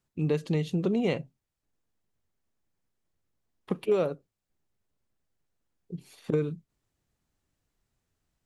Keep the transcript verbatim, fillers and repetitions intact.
Destination तो नहीं है? पक्की बात? फिर